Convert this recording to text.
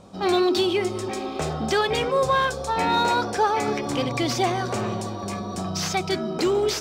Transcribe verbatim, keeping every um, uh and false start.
Mon Dieu, donnez-moi encore quelques heures, cette douce